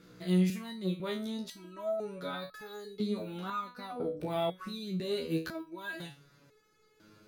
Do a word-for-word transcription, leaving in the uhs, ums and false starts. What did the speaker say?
Enjura negwa nyingi munonga kandi omwaka ogwahwire ekagwa